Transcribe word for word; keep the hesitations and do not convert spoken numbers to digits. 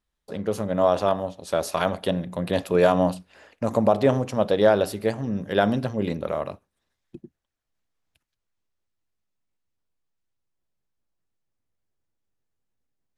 incluso aunque no vayamos, o sea, sabemos quién, con quién estudiamos, nos compartimos mucho material, así que es un, el ambiente es muy lindo, la verdad.